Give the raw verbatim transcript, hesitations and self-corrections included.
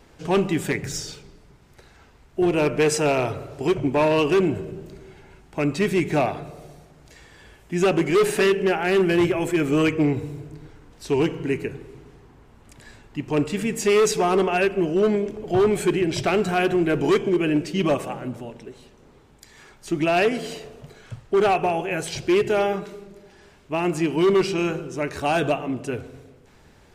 Pontifex oder besser Brückenbauerin, Pontifica. Dieser Begriff fällt mir ein, wenn ich auf ihr Wirken zurückblicke. Die Pontifices waren im alten Rom, Rom für die Instandhaltung der Brücken über den Tiber verantwortlich. Zugleich oder aber auch erst später waren sie römische Sakralbeamte.